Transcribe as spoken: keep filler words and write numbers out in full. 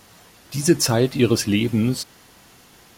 Diese Zeit ihres Lebens